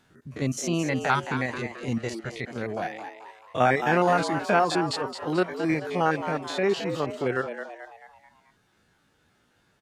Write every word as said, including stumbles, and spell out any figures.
been seen and documented in this particular way. By analyzing thousands of politically inclined conversations on Twitter,